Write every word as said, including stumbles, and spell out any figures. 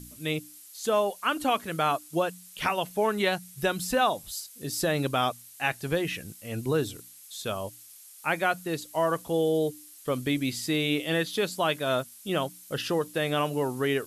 So I'm talking about what California themselves is saying about Activision and Blizzard. So I got this article from B B C, and it's just like a, you know, a short thing, and I'm going to read it